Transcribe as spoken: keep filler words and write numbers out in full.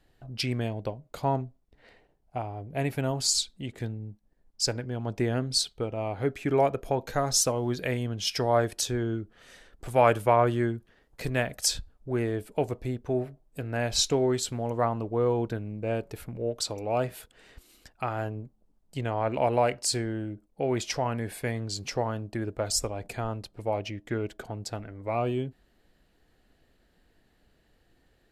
gmail dot com. Um, anything else, you can send it me on my D Ms. But I uh, hope you like the podcast. I always aim and strive to provide value, connect with other people and their stories from all around the world and their different walks of life. And, you know, I, I like to always try new things and try and do the best that I can to provide you good content and value.